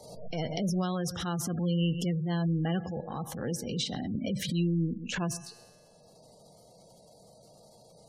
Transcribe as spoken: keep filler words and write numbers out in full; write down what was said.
as well as possibly give them medical authorization if you trust